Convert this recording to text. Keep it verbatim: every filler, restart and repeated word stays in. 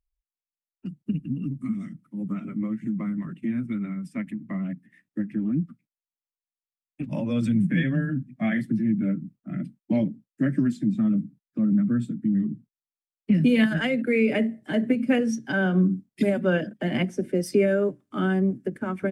Uh, call that a motion by Martinez and a second by Director Lynn. All those in favor? Uh, I guess we need the, uh, well, Director Richardson's not a voting member, so can you? Yeah. yeah, I agree. I, I because um, we have a an ex officio on the conference.